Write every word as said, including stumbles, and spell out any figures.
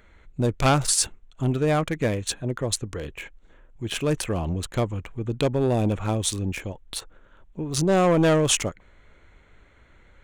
They passed under the outer gate and across the bridge, which later on was covered with a double line of houses and shops, but was now a narrow structure.